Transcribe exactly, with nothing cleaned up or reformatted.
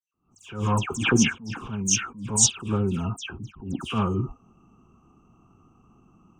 There are conventional trains from Barcelona to Portbou.